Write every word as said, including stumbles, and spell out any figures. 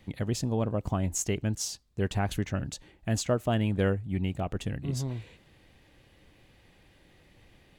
every single one of our clients' statements, their tax returns, and start finding their unique opportunities. Mm-hmm.